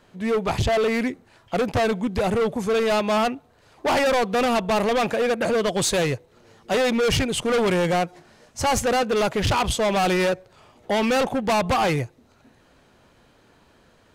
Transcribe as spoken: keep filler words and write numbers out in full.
duyo baxsha la yiri arintan guddi arrin ku filan yaamaan wax yar oo danaha baarlamaanka iyaga dhexdooda qoseeya ayay mooshin iskula wareegaan saas daraad laakiin shacab Soomaaliyeed oo meel ku baaba'aya